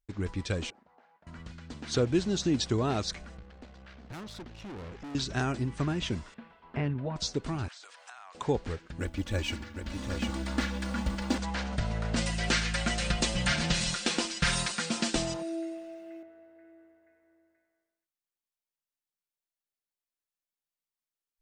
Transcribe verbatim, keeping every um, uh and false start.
reputation. So business needs to ask, how secure is our information? And what's the price of our corporate reputation? Reputation.